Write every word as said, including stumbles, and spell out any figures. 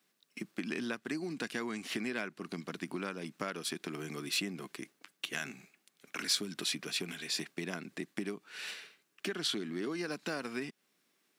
La pregunta que hago en general, porque en particular hay paros, esto lo vengo diciendo, que, que han resuelto situaciones desesperantes, pero ¿qué resuelve? Hoy a la tarde